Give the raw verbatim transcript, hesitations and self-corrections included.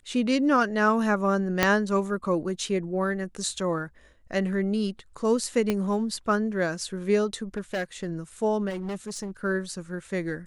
She did not now have on the man's overcoat which she had worn at the store, and her neat, close-fitting homespun dress revealed to perfection the full, magnificent curves of her figure.